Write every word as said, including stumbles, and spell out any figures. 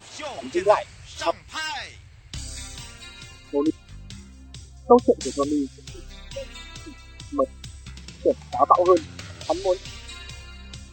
我们现在上拍。努力câu chuyện của Johnny mình sẽ đào tạo hơn hắn muốn